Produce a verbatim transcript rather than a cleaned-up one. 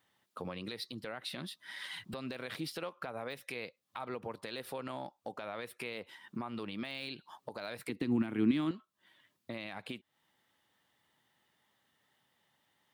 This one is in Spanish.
como en inglés interactions, donde registro cada vez que hablo por teléfono o cada vez que mando un email o cada vez que tengo una reunión. Eh, aquí